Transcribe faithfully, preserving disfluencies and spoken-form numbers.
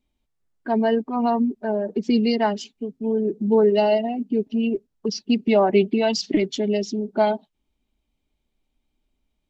कमल को हम अ, इसीलिए राष्ट्र फूल बोल रहे हैं क्योंकि उसकी प्योरिटी और स्पिरिचुअलिज्म का